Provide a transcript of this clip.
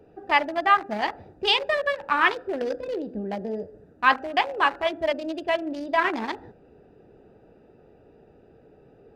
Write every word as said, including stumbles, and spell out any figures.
கருதுவதாக தேர்தல்கள் ஆணைக்குழு தெரிவித்துள்ளது. அத்துடன் மக்கள் பிரதிநிதிகள் மீதான